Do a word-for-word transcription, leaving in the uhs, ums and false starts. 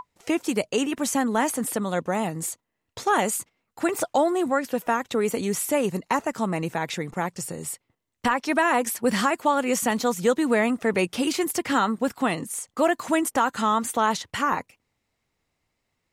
fifty to eighty percent less than similar brands. Plus, Quince only works with factories that use safe and ethical manufacturing practices. Pack your bags with high-quality essentials you'll be wearing for vacations to come with Quince. Go to quince.com slash pack